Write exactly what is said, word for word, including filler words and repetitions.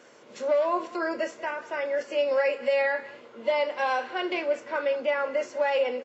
drove through the stop sign you're seeing right there. Then a Hyundai was coming down this way and